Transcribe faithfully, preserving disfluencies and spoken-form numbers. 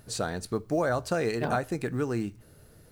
science. But boy, I'll tell you, it, yeah. I think it really